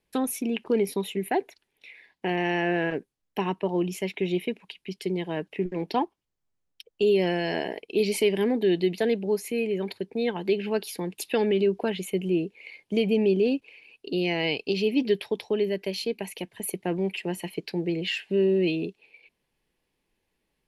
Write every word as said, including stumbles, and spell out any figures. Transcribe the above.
sans silicone et sans sulfate, euh, par rapport au lissage que j'ai fait pour qu'ils puissent tenir euh, plus longtemps. Et, euh, et j'essaie vraiment de, de bien les brosser, les entretenir. Dès que je vois qu'ils sont un petit peu emmêlés ou quoi, j'essaie de les, de les démêler. Et, euh, et j'évite de trop trop les attacher parce qu'après c'est pas bon, tu vois, ça fait tomber les cheveux et